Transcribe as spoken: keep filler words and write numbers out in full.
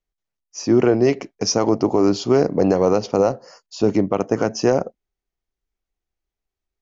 Ziurrenik ezagutuko duzue, baina badaezpada zuekin partekatzea...